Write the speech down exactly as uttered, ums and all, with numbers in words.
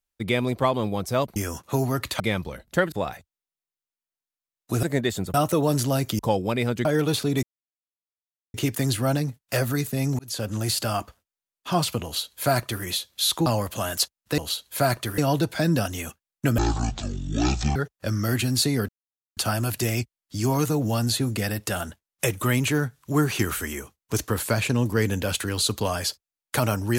The gambling problem wants help. You, who work t- Gambler. Terms apply. With the conditions of not the ones like you. Call one eight hundred tirelessly to keep things running. Everything would suddenly stop. Hospitals, factories, school power plants, they, factory, they all depend on you. No matter the weather, emergency, or time of day, you're the ones who get it done. At Grainger, we're here for you with professional-grade industrial supplies. Count on real